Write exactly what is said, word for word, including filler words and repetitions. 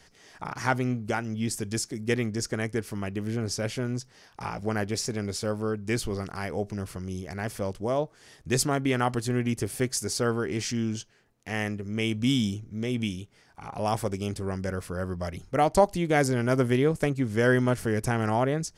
Uh, having gotten used to dis- getting disconnected from my division of sessions uh, when I just sit in the server, this was an eye-opener for me. And I felt, well, this might be an opportunity to fix the server issues and maybe, maybe uh, allow for the game to run better for everybody. But I'll talk to you guys in another video. Thank you very much for your time and audience.